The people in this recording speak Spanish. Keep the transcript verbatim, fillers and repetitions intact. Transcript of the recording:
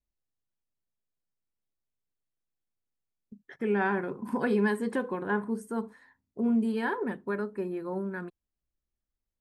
Claro, oye, me has hecho acordar justo un día, me acuerdo que llegó un amigo